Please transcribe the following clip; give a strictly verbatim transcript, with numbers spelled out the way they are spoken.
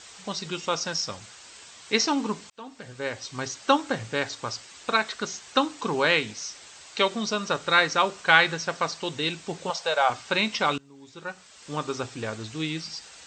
conseguiu sua ascensão. Esse é um grupo tão perverso, mas tão perverso, com as práticas tão cruéis, que alguns anos atrás a Al-Qaeda se afastou dele por considerar a Frente al-Nusra, uma das afiliadas do ISIS,